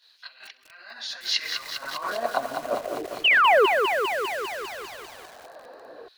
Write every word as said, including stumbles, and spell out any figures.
S'aixeca una dona amb una